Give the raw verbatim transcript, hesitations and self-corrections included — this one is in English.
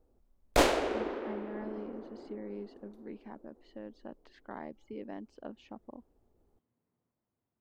It primarily is a series of recap episodes that describes the events of Shuffle!